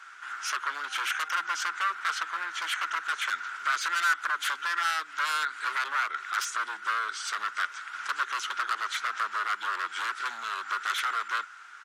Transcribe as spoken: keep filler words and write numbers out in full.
să comunice că trebuie să trebuie să comunice și către pacient. De asemenea, procedura de evaluare a stării de sănătate. Trebuie crescută capacitatea de radiologie prin detașarea de